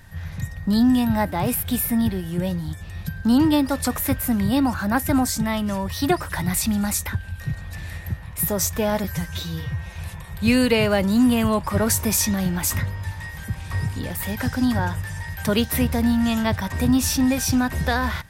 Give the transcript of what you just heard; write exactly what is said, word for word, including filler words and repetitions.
人間が大好きすぎるゆえに、人間と直接見えも話せもしないのをひどく悲しみました。そしてある時、幽霊は人間を殺してしまいました。いや、正確には取り付いた人間が勝手に死んでしまった